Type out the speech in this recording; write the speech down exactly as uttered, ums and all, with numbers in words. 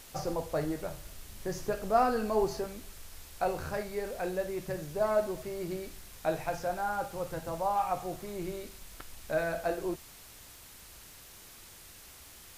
الطيبة في استقبال الموسم الخير الذي تزداد فيه الحسنات وتتضاعف فيه الأجور.